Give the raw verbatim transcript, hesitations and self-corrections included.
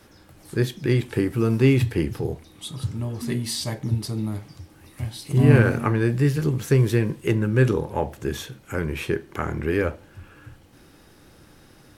This, these people and these people. Sort of northeast segment and the rest. Of yeah, I mean, these little things in, in the middle of this ownership boundary are